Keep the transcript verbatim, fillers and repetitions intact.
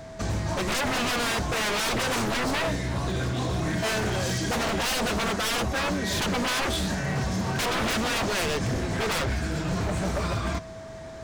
Ik hoop dat jullie het uh, leuk hebben gevonden. En ik ben aan het einde van het item, Supermouse. En dan gaan we naar het werk. Bedankt.